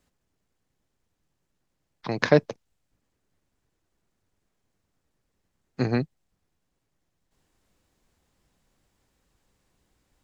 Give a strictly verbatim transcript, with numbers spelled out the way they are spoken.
Concrète. Mhm.